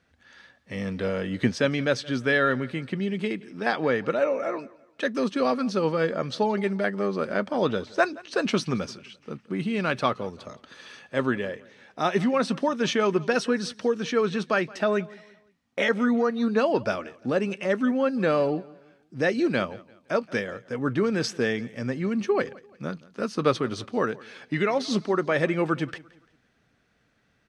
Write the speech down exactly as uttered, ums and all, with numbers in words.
And uh, you can send me messages there, and we can communicate that way. But I don't, I don't check those too often. So if I, I'm slow on getting back to those, I, I apologize. Send, send Tristan the message. We, he and I talk all the time, every day. Uh, if you want to support the show, the best way to support the show is just by telling everyone you know about it, letting everyone know that you know out there that we're doing this thing and that you enjoy it. That, that's the best way to support it. You can also support it by heading over to